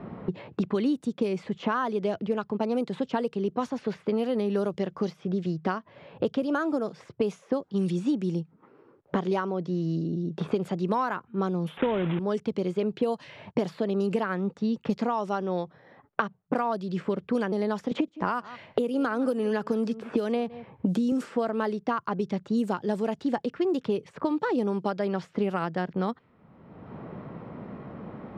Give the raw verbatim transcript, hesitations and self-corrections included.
di politiche sociali e di un accompagnamento sociale che li possa sostenere nei loro percorsi di vita e che rimangono spesso invisibili. Parliamo di, di senza dimora, ma non solo, di molte per esempio persone migranti che trovano approdi di fortuna nelle nostre città e rimangono in una condizione di informalità abitativa, lavorativa e quindi che scompaiono un po' dai nostri radar, no?